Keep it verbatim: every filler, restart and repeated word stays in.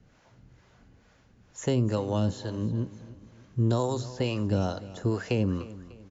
Thing was nothing to him.